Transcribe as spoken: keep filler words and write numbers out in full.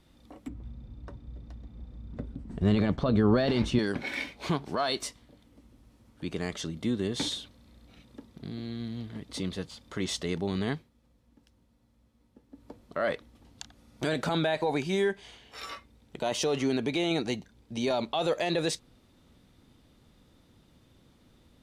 And then you're going to plug your red into your right. We can actually do this. Mm, it seems that's pretty stable in there. Alright. I'm going to come back over here. Like I showed you in the beginning, the, the um, other end of this